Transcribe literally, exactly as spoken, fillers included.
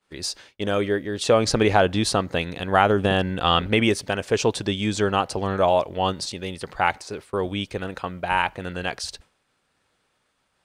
You know, you're, you're showing somebody how to do something, and rather than um, maybe it's beneficial to the user not to learn it all at once, you know, they need to practice it for a week and then come back, and then the next